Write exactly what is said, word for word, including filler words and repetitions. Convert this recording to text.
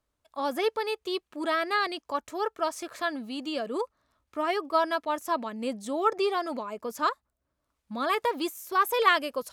अझै पनि ती पुराना अनि कठोर प्रशिक्षण विधिहरू प्रयोग गर्न पर्छ भन्ने जोड दिइरहनु भएको छ? मलाई त विश्वासै लागेको छैन।